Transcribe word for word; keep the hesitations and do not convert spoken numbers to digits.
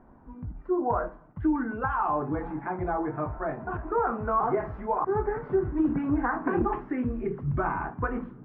To what? Too loud when she's hanging out with her friends. Uh, no, I'm not. Yes, you are. No, that's just me being happy. I'm not saying it's bad, but it's